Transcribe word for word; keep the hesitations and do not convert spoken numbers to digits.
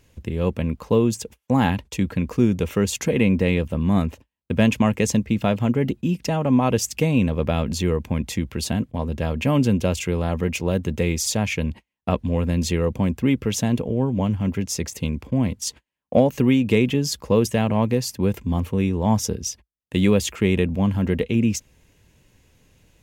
The open closed flat to conclude the first trading day of the month. The benchmark S and P five hundred eked out a modest gain of about zero point two percent, while the Dow Jones Industrial Average led the day's session, up more than zero point three percent or one hundred sixteen points. All three gauges closed out August with monthly losses. The U S created one hundred eighty